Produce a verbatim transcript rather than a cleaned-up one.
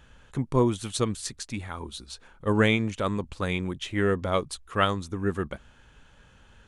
composed of some sixty houses, arranged on the plain which hereabouts crowns the river bank.